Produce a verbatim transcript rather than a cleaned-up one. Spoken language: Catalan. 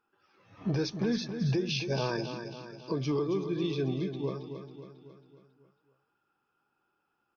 Després d'eixe any, els jugadors d'origen lituà.